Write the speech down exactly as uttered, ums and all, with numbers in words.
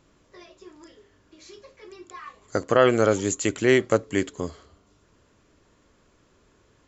как правильно развести клей под плитку